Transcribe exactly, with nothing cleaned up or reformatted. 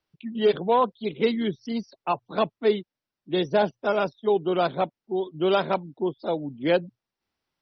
particulièrement qui réussissent à frapper les installations de l'Aramco, de l'Aramco saoudienne